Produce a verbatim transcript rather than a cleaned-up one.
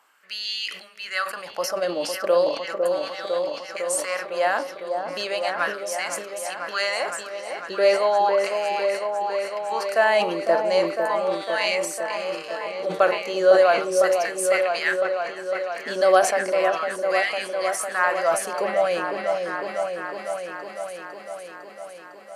Vi un video que mi esposo me mostró de cómo en Serbia viven el baloncesto. Si puedes, luego eh, busca en internet cómo es eh, un partido de baloncesto en Serbia y no vas a creer que no vas a ir a un estadio así como en